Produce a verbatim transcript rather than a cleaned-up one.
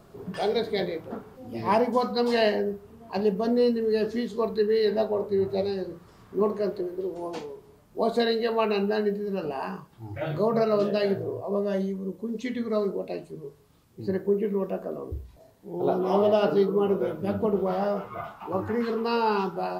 Congress candidate ಯಾರಿಗೆ ಗೊತ್ತು ನಮಗೆ ಅಲ್ಲಿ ಬನ್ನಿ ನಿಮಗೆ ಫೀಸ್ ಕೊಡ್ತೀವಿ ಎಲ್ಲ ಕೊಡ್ತೀವಿ ಚೆನ್ನಾಗಿ ನೋಡ್ಕೊಂತೀವಿ ಅಂದರು ಹೋಸರ್ ಹಿಂಗೆ ಮಾಡಿ ಅನ್ನ ನಿಂತಿದ್ರಲ್ಲ ಗೌಡ್ರೆಲ್ಲ ಒಂದಾಗಿದ್ರು ಅವಾಗ ಇವರು ಕುಂಚಿಟಿಗರು ಅವ್ರಿಗೆ ಓಟ್ ಹಾಕಿದ್ರು ಈ ಸರಿ ಕುಂಚಿಟ್ಟು ಓಟ್ ಹಾಕಲ್ಲ ಅವ್ರು ನಾವೆಲ್ಲ ಇದು ಮಾಡಿದ್ವಿ ಬ್ಯಾಕ್ವರ್ಡ್ ಒಕ್ಕಲಿಗರನ್ನ